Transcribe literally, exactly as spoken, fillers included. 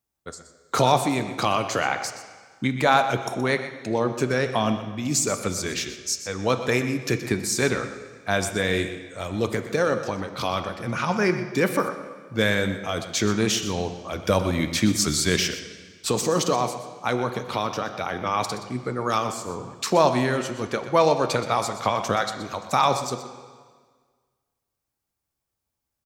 Coffee and contracts. We've got a quick blurb today on visa physicians and what they need to consider as they uh, look at their employment contract and how they differ than a traditional a W two physician. So first off, I work at Contract Diagnostics. We've been around for twelve years. We've looked at well over ten thousand contracts. We've helped thousands of